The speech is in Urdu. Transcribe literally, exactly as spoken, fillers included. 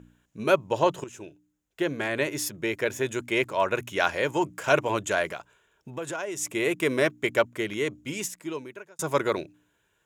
میں بہت خوش ہوں کہ میں نے اس بیکر سے جو کیک آرڈر کیا ہے وہ گھر پہنچ جائے گا، بجائے اس کے کہ میں پک اپ کے لیے بیس کلومیٹر کا سفر کروں۔